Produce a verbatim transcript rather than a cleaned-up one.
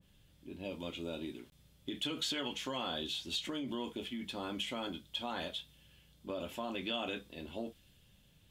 Didn't have much of that either. It took several tries. The string broke a few times trying to tie it, but I finally got it and hope